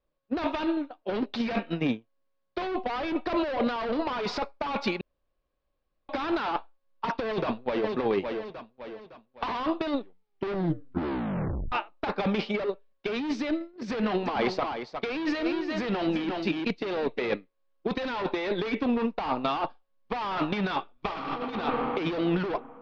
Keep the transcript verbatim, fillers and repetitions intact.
navan ong kiat ni to pain kamo na ong mai sakta chin kana atol dam wayo loi ang bil takamihil keizin zenong mai sak keizin zenong chi itel ten utenaute leitung nun tang na va nina va nina eyong luak